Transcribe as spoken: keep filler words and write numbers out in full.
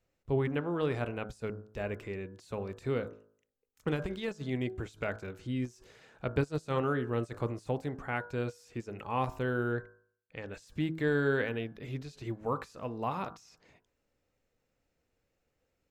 but we'd never really had an episode dedicated solely to it. And I think he has a unique perspective. He's a business owner. He runs a consulting practice. He's an author and a speaker, and he he just he works a lot.